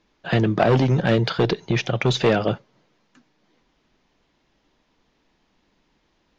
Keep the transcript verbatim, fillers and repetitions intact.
Einem baldigen Eintritt in die Stratosphäre.